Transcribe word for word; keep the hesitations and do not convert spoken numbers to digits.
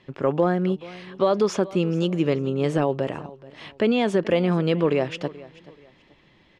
problémy, Vlado sa tým nikdy veľmi nezaoberal. Peniaze pre neho neboli až tak